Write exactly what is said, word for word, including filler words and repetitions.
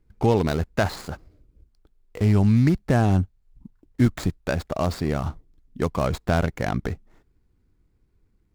kolmelle tässä. Ei ole mitään yksittäistä asiaa, joka olisi tärkeämpi